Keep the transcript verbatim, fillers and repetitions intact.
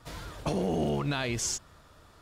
Oh, nice.